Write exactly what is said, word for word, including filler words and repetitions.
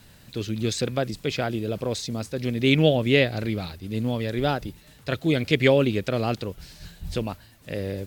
sugli osservati speciali della prossima stagione, dei nuovi eh, arrivati, dei nuovi arrivati, tra cui anche Pioli, che tra l'altro insomma eh,